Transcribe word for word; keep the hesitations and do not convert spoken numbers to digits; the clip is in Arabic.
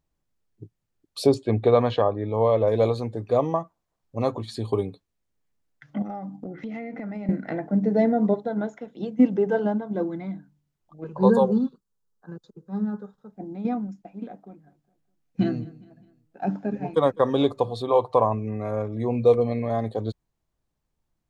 سيستم كده ماشي عليه، اللي هو العيلة لازم تتجمع وناكل فسيخ ورنجة. اه، وفي حاجة كمان، انا كنت دايما بفضل ماسكة في ايدي البيضة اللي انا ملوناها، اه والبيضة طبعا. دي انا شايفاها تحفة فنية ومستحيل اكلها. مم. يعني اكتر حاجة. ممكن اكمل لك تفاصيل اكتر عن اليوم ده، بما انه يعني كان